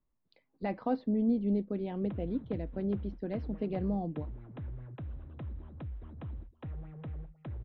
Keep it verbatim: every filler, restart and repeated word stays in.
La crosse munie d'une épaulière métallique et la poignée-pistolet sont également en bois.